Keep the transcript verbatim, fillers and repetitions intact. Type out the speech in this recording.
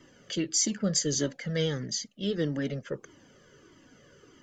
Execute sequences of commands, even waiting for